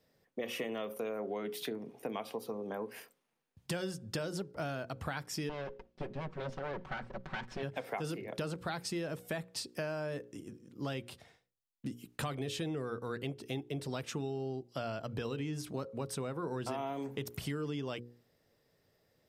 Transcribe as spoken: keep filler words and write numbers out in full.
mission of the words to the muscles of the mouth. Does does uh, apraxia? Do I pronounce that right? Apra- apraxia? Apraxia. Does, it, does apraxia affect uh, like cognition or, or in, in, intellectual uh, abilities what, whatsoever, or is it um, it's purely like